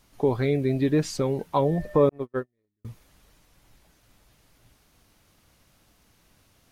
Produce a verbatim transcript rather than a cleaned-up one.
correndo em direção a um pano vermelho.